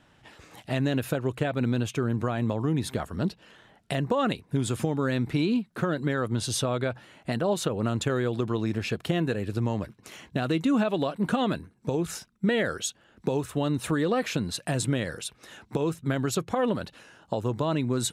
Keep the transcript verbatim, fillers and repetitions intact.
And then a federal cabinet minister in Brian Mulroney's government. And Bonnie, who's a former M P, current mayor of Mississauga, and also an Ontario Liberal leadership candidate at the moment. Now, they do have a lot in common. Both mayors. Both won three elections as mayors. Both members of Parliament, although Bonnie was